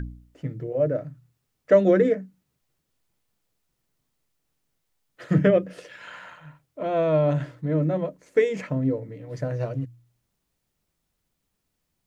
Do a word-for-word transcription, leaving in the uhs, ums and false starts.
挺多的。张国立没有，呃，没有那么非常有名。我想想，